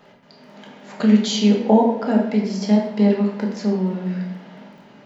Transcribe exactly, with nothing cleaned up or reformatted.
включи окко пятьдесят первых поцелуев